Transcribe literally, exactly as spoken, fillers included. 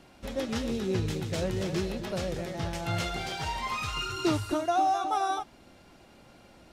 ગલહી પરણા દુખડો